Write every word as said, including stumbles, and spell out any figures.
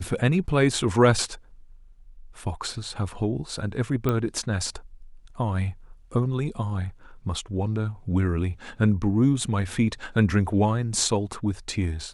for any place of rest. Foxes have holes, and every bird its nest. I, only I, must wander wearily, and bruise my feet, and drink wine salt with tears.